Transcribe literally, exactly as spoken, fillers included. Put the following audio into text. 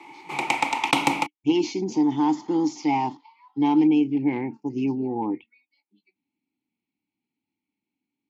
Patients and hospital staff nominated her for the award.